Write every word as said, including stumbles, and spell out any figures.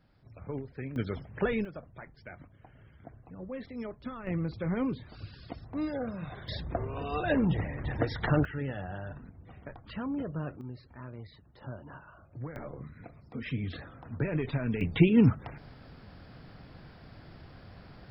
The whole thing is as plain as a pikestaff. You're wasting your time, Mister Holmes. Oh, splendid, this country air. Uh, tell me about Miss Alice Turner. Well, she's barely turned eighteen.